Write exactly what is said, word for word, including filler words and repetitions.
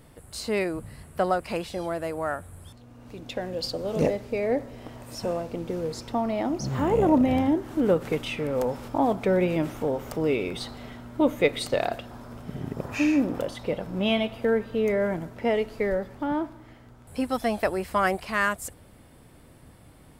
to the location where they were. If you turn just a little yep. bit here so I can do his toenails. Hi, little man. Look at you, all dirty and full of fleas. We'll fix that. Ooh, let's get a manicure here and a pedicure, huh? People think that we find cats